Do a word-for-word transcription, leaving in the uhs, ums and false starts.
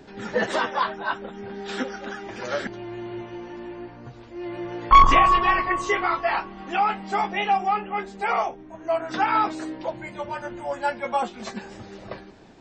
Der ist American Ship out there! Lord Torpedo one und two! Und Lord Raus! Torpedo one und two in angewaschen.